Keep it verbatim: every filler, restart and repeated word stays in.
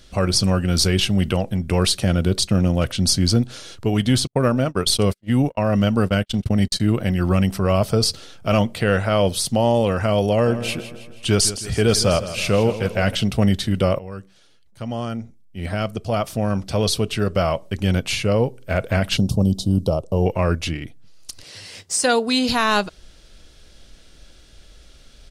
partisan organization. We don't endorse candidates during election season, but we do support our members. So if you are a member of Action twenty-two and you're running for office, I don't care how small or how large, just, just hit us up. up. Show at action twenty-two dot org. Come on. You have the platform. Tell us what you're about. Again, it's show at action twenty-two dot org. So we have